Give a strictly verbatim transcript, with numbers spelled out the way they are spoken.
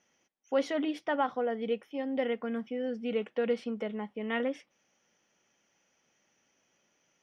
Fue solista bajo la dirección de reconocidos directores internacionales.